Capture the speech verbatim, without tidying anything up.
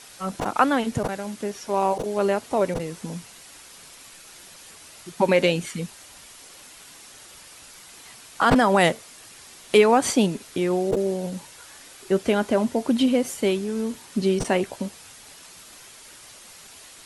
Ah, tá. Ah, não, então era um pessoal aleatório mesmo. O palmeirense. Ah, não, é. Eu, assim, eu. Eu tenho até um pouco de receio de sair com